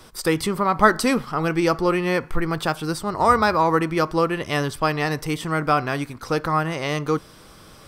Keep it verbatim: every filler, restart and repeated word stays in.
stay tuned for my part two. I'm going to be uploading it pretty much after this one, or it might already be uploaded, and there's probably an annotation right about now. You can click on it and go